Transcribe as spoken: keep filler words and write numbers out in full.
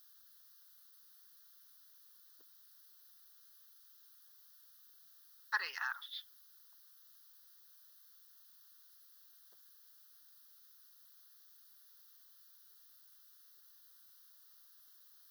अरे यार